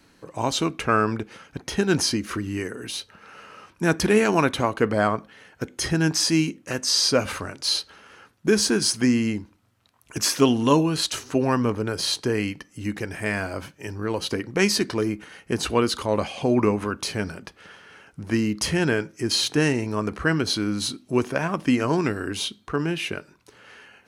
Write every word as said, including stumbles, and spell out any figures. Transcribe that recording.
also termed a tenancy for years. Now, today I want to talk about a tenancy at sufferance. This is the, it's the lowest form of an estate you can have in real estate. Basically, it's what is called a holdover tenant. The tenant is staying on the premises without the owner's permission.